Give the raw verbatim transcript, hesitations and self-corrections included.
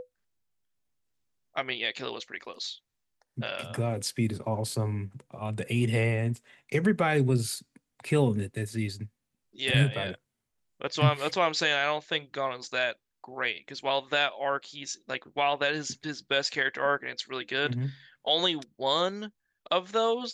I mean, yeah, Killer was pretty close. Uh, Godspeed is awesome. Uh, the eight hands. Everybody was killing it that season. yeah, yeah. Everybody. That's why I'm, that's why I'm saying I don't think Gunna's that great. Because while that arc, he's like, while that is his best character arc and it's really good, hmm only one of those